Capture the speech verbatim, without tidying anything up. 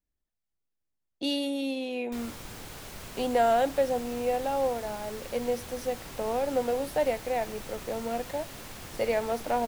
Y, y nada, empezar mi vida laboral en este sector. No me gustaría crear mi propia marca, sería más trabajar